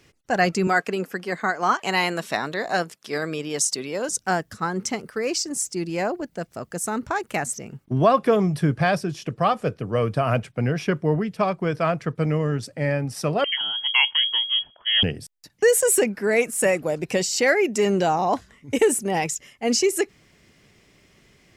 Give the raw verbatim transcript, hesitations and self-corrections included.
But I do marketing for Gear Heartlock, and I am the founder of Gear Media Studios, a content creation studio with the focus on podcasting. Welcome to Passage to Profit, the road to entrepreneurship, where we talk with entrepreneurs and celebrities. This is a great segue because Sherry Dindal is next, and she's a